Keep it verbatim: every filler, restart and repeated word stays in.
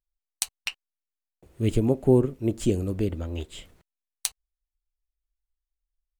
Weche mokor ni chieng' nobed mang'ich